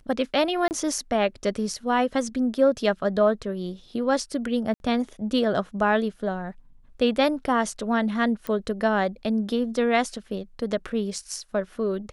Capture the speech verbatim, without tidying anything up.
But if anyone suspect that his wife has been guilty of adultery, he was to bring a tenth deal of barley flour. They then cast one handful to God and gave the rest of it to the priests for food.